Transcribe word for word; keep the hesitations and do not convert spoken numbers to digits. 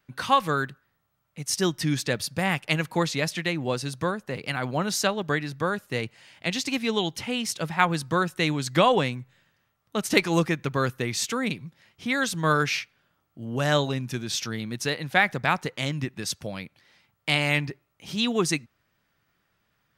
covered, it's still two steps back. And, of course, yesterday was his birthday, and I want to celebrate his birthday. And just to give you a little taste of how his birthday was going, let's take a look at the birthday stream. Here's Mersh well into the stream. It's, in fact, about to end at this point. And he was